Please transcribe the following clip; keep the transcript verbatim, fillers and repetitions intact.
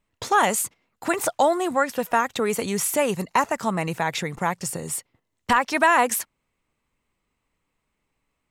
Plus, Quince only works with factories that use safe and ethical manufacturing practices. Pack your bags